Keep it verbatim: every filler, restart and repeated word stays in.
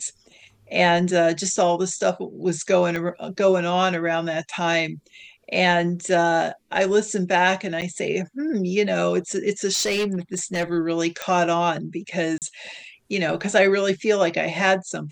Act, and uh, just all the stuff was going going on around that time. And uh, I listen back and I say, hmm, you know, it's it's a shame that this never really caught on because, you know, because I really feel like I had something